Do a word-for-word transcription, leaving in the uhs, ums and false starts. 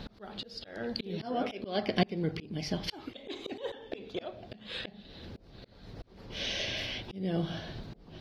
Rochester. Yeah. Oh, okay. Well, I can, I can repeat myself. Okay. Thank you. You know,